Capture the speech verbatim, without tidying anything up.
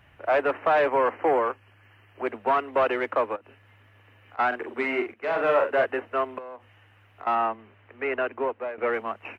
either five or four, with one body recovered. And we gather that this number um, may not go up by very much.